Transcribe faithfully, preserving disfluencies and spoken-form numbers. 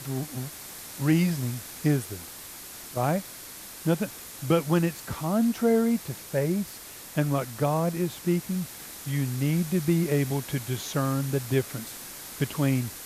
reasoning is there? Right? Nothing. But when it's contrary to faith and what God is speaking, you need to be able to discern the difference between